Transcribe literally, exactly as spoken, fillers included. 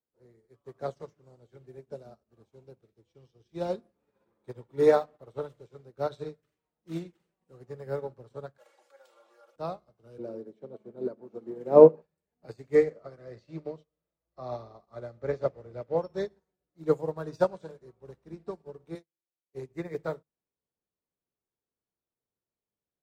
eh, este caso es una donación directa a la Dirección de Protección Social, que nuclea personas en situación de calle y lo que tiene que ver con personas que recuperan la libertad a través de la Dirección Nacional de Apoyo al Liberado. Así que agradecimos a, a la empresa por el aporte y lo formalizamos en, por escrito porque eh, tiene que estar